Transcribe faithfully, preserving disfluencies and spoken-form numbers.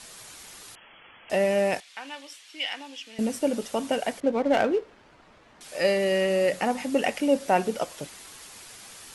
آه، انا بصي انا مش من الناس اللي بتفضل اكل بره قوي. آه، انا بحب الاكل بتاع البيت اكتر.